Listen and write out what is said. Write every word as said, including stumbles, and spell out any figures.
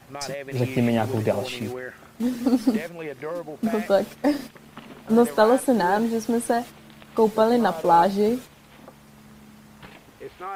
Řekněme nějakou další. No tak. No stalo se nám, že jsme se koupali na pláži.